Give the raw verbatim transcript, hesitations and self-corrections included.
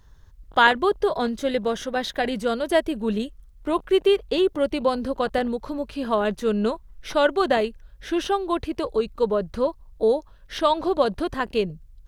পার্বত্য অঞ্চলে বসবাসকারী জনজাতিগুলি প্রকৃতির এই প্রতিবন্ধকতার মুখোমুখি হওয়ার জন্য সর্বদাই সুসংগঠিত ঐক্যবদ্ধ ও সংঘবদ্ধ থাকেন।